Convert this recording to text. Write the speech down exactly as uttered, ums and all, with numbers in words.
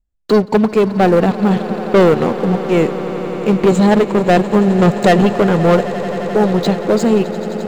tú como que valoras más todo, ¿no? Como que empiezas a recordar con nostalgia y con amor como muchas cosas y